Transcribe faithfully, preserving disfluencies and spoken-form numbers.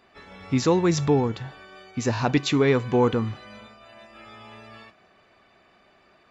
He's always bored. He's a habitué of boredom.